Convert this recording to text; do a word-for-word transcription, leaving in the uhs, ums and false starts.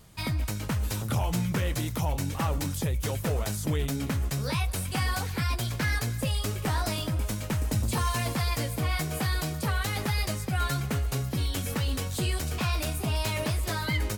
Come baby come, I will take you for a swing. Let's go honey, I'm tinkling. Tarzan is handsome, Tarzan is strong. He's really cute and his hair is long.